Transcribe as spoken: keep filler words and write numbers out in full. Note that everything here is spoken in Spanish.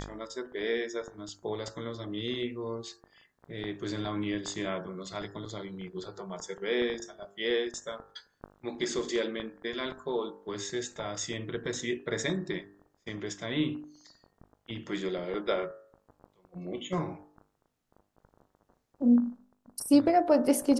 mucho las cervezas, unas polas con los amigos. Eh, pues en la universidad uno sale con los amigos a tomar cerveza, a la fiesta, como que socialmente el alcohol pues está siempre presi- presente, siempre está ahí. Y pues yo la verdad tomo mucho. Mm. Sí, pero pues es que